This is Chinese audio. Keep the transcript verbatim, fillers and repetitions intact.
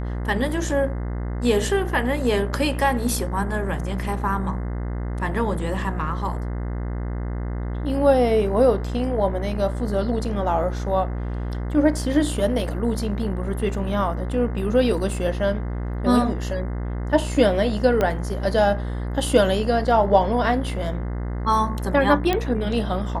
反正就是也是反正也可以干你喜欢的软件开发嘛，反正我觉得还蛮好的。因为我有听我们那个负责路径的老师说，就是说其实选哪个路径并不是最重要的，就是比如说有个学生有个女生、嗯、她选了一个软件呃叫她选了一个叫网络安全啊、嗯，怎么样？但是她编程能力很好，